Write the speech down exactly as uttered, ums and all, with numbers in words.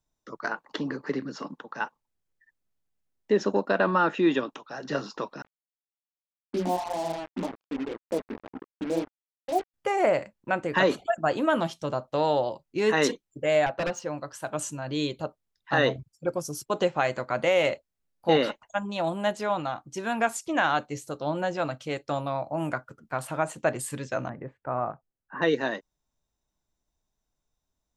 とか、キング・クリムゾンとか、で、そこからまあフュージョンとかジャズとか。で、なんていうか、はい、例えば今の人だと YouTube で新しい音楽探すなり、たあのはい、それこそ Spotify とかでこうえ簡え、単に同じような自分が好きなアーティストと同じような系統の音楽が探せたりするじゃないですか。はいはい。